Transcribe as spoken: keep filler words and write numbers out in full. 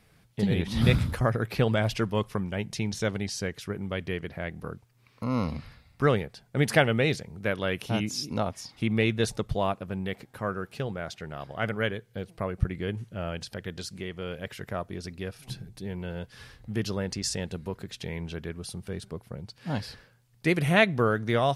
in Dude. a Nick Carter Killmaster book from nineteen seventy-six written by David Hagberg. Mm. Brilliant. I mean, it's kind of amazing that like he That's nuts. he made this the plot of a Nick Carter Killmaster novel. I haven't read it. It's probably pretty good. Uh, in fact, I just gave an extra copy as a gift in a Vigilante Santa book exchange I did with some Facebook friends. Nice. David Hagberg, the